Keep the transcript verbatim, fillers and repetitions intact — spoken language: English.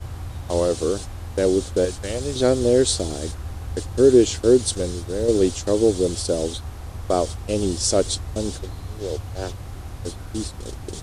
However, that was the advantage on their side. The Kurdish herdsmen rarely troubled themselves about any such uncongenial path as peacemaking.